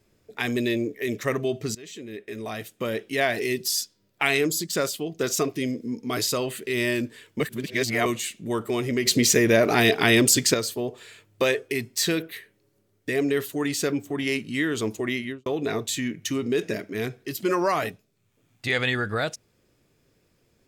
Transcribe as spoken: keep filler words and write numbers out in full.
I'm in an incredible position in life. But yeah, it's, I am successful. That's something myself and my coach work on. He makes me say that I, I am successful, but it took damn near forty-seven, forty-eight years. I'm forty-eight years old now to, to admit that, man. It's been a ride. Do you have any regrets?